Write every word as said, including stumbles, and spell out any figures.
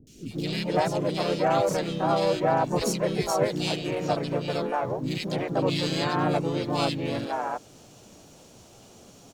El hemos desarrollado, realizado ya por primera vez aquí en la región de los lagos. En esta oportunidad la tuvimos aquí en la